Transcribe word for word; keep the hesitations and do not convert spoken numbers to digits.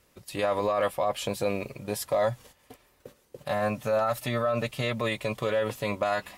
But you have a lot of options in this car. And uh, after you run the cable, you can put everything back